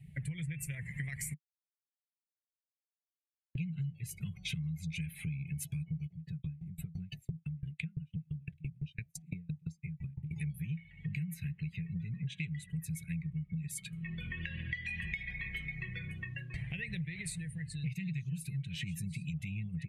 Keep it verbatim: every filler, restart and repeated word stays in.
Ein tolles Netzwerk gewachsen. Beginn an ist auch Charles Jeffrey in Spartanburg mit dabei. Im Vergleich zum amerikanischen Arbeitgeber schätzt er, dass er bei B M W ganzheitlicher in den Entstehungsprozess eingebunden ist. Ich denke, der größte Unterschied sind die Ideen und die